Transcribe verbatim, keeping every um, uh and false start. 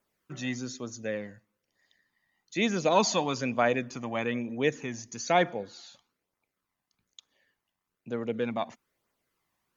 Jesus was there. Jesus also was invited to the wedding with his disciples. There would have been about